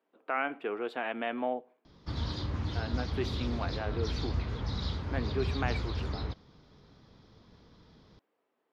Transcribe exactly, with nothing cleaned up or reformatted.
当然，比如说像 M M O， 呃，那最吸引玩家的就是数值，那你就去卖数值吧。